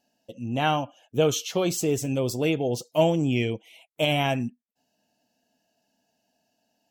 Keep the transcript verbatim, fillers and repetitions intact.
Now those choices and those labels own you. And